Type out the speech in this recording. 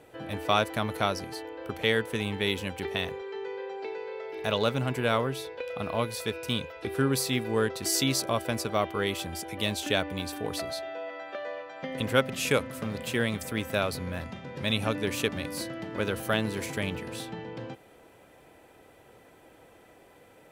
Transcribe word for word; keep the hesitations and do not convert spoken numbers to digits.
and five kamikazes prepared for the invasion of Japan. At eleven hundred hours, on August fifteenth, the crew received word to cease offensive operations against Japanese forces. Intrepid shook from the cheering of three thousand men. Many hugged their shipmates, whether friends or strangers.